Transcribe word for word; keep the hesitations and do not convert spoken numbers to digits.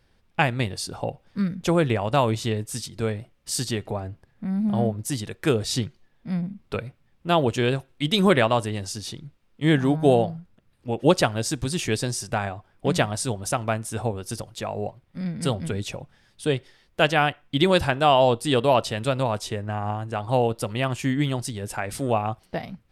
暧昧的时候，嗯，就会聊到一些自己对世界观，嗯，然后我们自己的个性，嗯，对。那我觉得一定会聊到这件事情，因为如果、哦、我我讲的是不是学生时代哦，我讲的是我们上班之后的这种交往，嗯，这种追求，嗯嗯嗯，所以大家一定会谈到哦，自己有多少钱，赚多少钱啊，然后怎么样去运用自己的财富啊，对。